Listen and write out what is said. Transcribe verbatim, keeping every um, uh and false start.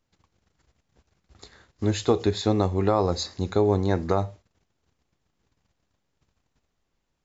ну что ты все нагулялась никого нет да